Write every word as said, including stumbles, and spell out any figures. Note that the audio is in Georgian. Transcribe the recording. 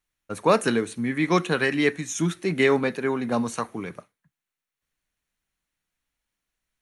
რაც გვაძლევს მივიღოთ რელიეფის ზუსტი გეომეტრიული გამოსახულება.